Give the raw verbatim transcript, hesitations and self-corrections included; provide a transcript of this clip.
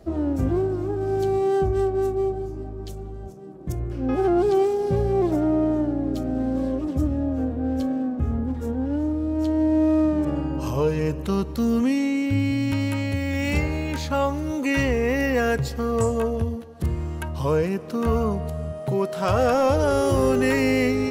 হয়তো তুমি সঙ্গে আছো, হয়তো কোথাও নেই।